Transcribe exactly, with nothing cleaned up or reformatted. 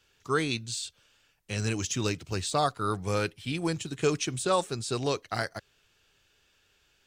grades, and then it was too late to play soccer. But he went to the coach himself and said, look, I, I